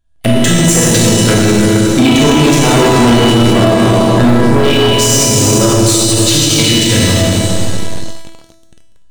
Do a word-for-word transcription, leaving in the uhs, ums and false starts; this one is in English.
And between seventeen thirty, the Ethiopian traveled to London and the parade was seen alone strategically.